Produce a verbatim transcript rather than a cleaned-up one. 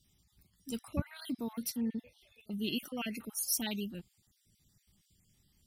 The Quarterly Bulletin of the Ecological Society of